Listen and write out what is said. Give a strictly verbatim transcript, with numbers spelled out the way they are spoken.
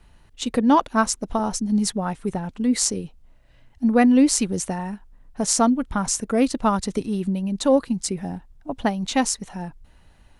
She could not ask the parson and his wife without Lucy, and when Lucy was there, her son would pass the greater part of the evening in talking to her or playing chess with her.